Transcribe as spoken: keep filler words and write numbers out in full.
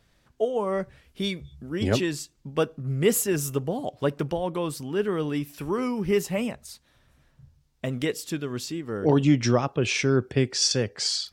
or he reaches yep. but misses the ball. Like the ball goes literally through his hands and gets to the receiver. Or you drop a sure pick six.